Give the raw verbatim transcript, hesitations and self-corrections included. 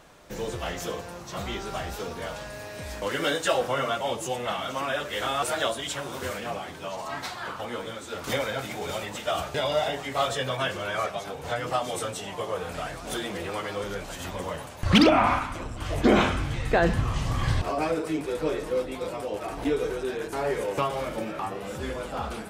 都是白色，墙壁也是白色这样。我原本是叫我朋友来帮我装啦，妈的要给他三小时一千五都没有人要来，你知道吗？我朋友真的是没有人要理我，然后年纪大了。然后在 I G 发个限动，看有没有人要来帮我，看又怕陌生奇奇怪怪的人来。最近每天外面都有人奇奇怪怪的。干。然后它的镜子的特点就是第一个它够大，第二个就是它有发光的功能，打我们这一块大镜子。